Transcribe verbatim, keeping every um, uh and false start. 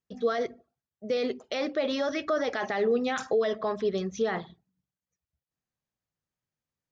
habitual de El Periódico de Cataluña o El Confidencial.